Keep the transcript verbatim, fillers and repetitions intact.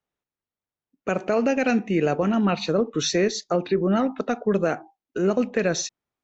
Per tal de garantir la bona marxa del procés, el tribunal pot acordar l'alteració